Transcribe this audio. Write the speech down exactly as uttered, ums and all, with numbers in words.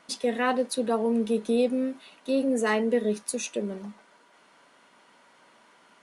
mich geradezu darum gegeben, gegen seinen Bericht zu stimmen.